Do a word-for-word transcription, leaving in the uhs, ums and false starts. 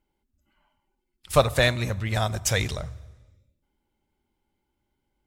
For the family of Breonna Taylor.